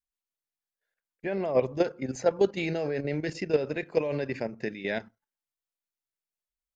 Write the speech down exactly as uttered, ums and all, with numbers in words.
Più a nord, il Sabotino venne investito da tre colonne di fanteria.